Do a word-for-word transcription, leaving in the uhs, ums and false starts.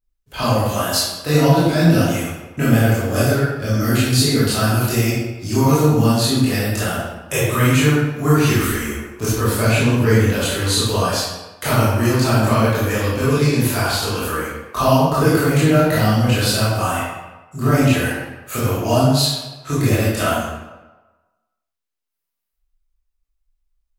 Power plants, they all depend on you. No matter the weather, emergency, or time of day, you're the ones who get it done. At Grainger, we're here for you with professional-grade industrial supplies. Count on real-time product availability and fast delivery. Call, click Grainger dot com, or just stop by. Grainger, for the ones who get it done.